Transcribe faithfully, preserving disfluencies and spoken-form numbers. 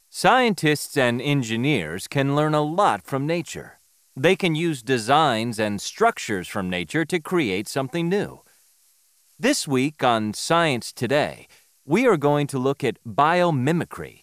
Scientists and engineers can learn a lot from nature. They can use designs and structures from nature to create something new. This week on Science Today, we are going to look at biomimicry,